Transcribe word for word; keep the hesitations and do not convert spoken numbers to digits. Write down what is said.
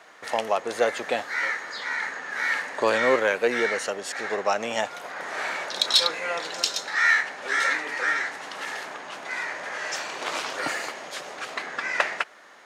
Form वापस जा चुके हैं, कोहिनूर रह गई है बस, अब इसकी कुर्बानी है।